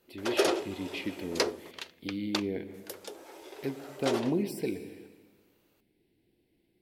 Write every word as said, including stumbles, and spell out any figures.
эти вещи перечитываю. И эта мысль